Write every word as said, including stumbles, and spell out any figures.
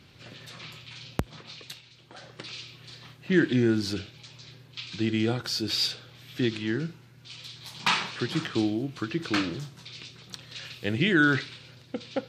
Here is the Deoxys figure. Pretty cool, pretty cool. And here